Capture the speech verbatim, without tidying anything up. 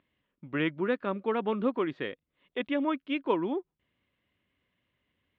ব্ৰেকবোৰে কাম কৰা বন্ধ কৰিছে। এতিয়া মই কি কৰোঁ?